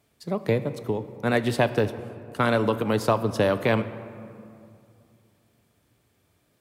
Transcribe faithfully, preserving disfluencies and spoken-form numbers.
I said, okay, that's cool. And I just have to kind of look at myself and say, okay, I'm